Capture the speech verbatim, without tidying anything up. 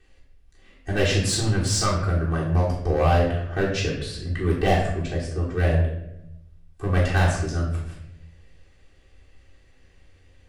and I should soon have sunk under my multiple-eyed hardships into a death which I still dread, for my task is unfulfilled.